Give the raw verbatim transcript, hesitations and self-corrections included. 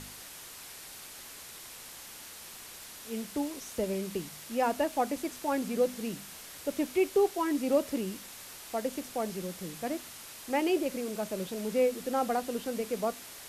Into seventy, ये आता है forty six point zero three, तो fifty two point zero three, forty six point zero three correct. मैं नहीं देख रही उनका सोल्यूशन, मुझे इतना बड़ा सोल्यूशन देके बहुत